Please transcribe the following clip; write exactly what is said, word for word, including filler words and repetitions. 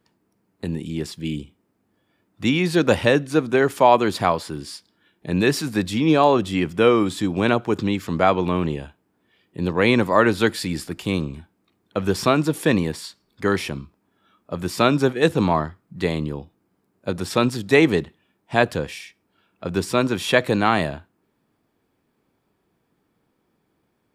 In the E S V, these are the heads of their fathers' houses, and this is the genealogy of those who went up with me from Babylonia, in the reign of Artaxerxes the king. Of the sons of Phinehas, Gershom. Of the sons of Ithamar, Daniel. Of the sons of David, Hattush. Of the sons of Shechaniah,